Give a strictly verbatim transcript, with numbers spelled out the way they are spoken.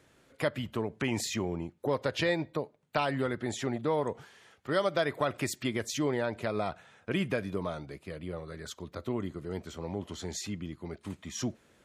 Capitolo pensioni, quota cento, taglio alle pensioni d'oro. Proviamo a dare qualche spiegazione anche alla ridda di domande che arrivano dagli ascoltatori, che ovviamente sono molto sensibili come tutti su